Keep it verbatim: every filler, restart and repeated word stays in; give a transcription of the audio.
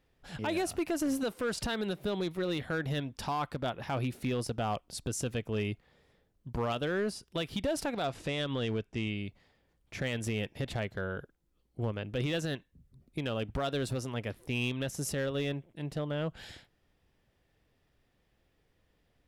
Yeah. I guess because this is the first time in the film we've really heard him talk about how he feels about specifically brothers. Like, he does talk about family with the transient hitchhiker woman, but he doesn't, you know, like, brothers wasn't like a theme necessarily in, until now.